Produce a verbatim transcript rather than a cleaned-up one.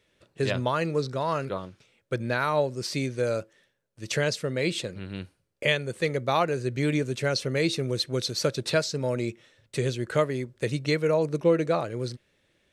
His yeah. mind was gone. Gone. But now to see the the transformation. Mm-hmm. And the thing about it is the beauty of the transformation was, was such a testimony to his recovery that he gave it all the glory to God. It was